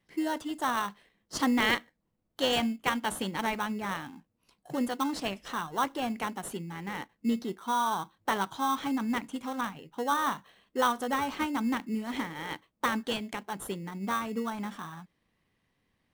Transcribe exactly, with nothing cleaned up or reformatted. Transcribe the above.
เพื่อที่จะชนะเกณฑ์การตัดสินอะไรบางอย่างคุณจะต้องเช็คค่ะว่าเกณฑ์การตัดสินนั้นน่ะมีกี่ข้อแต่ละข้อให้น้ำหนักที่เท่าไหร่เพราะว่าเราจะได้ให้น้ำหนักเนื้อหาตามเกณฑ์การตัดสินนั้นได้ด้วยนะคะ